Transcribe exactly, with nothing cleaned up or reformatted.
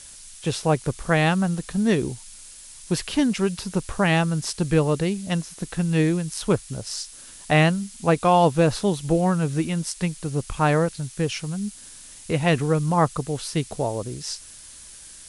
just like the pram and the canoe, was kindred to the pram in stability and to the canoe in swiftness, and, like all vessels born of the instinct of the pirate and fisherman, it had remarkable sea qualities.